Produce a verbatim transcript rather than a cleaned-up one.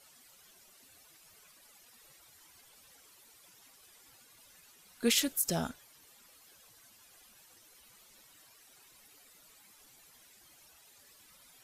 geschützter,